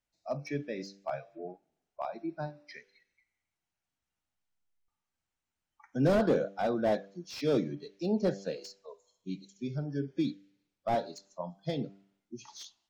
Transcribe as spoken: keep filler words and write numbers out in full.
Object-based firewall by the Bank Trading. Another, I would like to show you the interface of VIC three hundred B by its front panel, which is